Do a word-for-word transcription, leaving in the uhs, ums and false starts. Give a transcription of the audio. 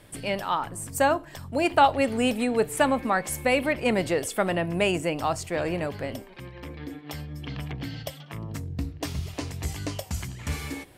in Oz. So we thought we'd leave you with some of Mark's favorite images from an amazing Australian Open.